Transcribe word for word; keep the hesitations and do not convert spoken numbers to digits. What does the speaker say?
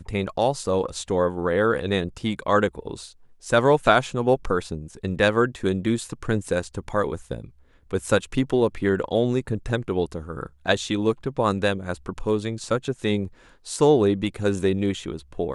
contained also a store of rare and antique articles. Several fashionable persons endeavored to induce the princess to part with them, but such people appeared only contemptible to her, as she looked upon them as proposing such a thing solely because they knew she was poor.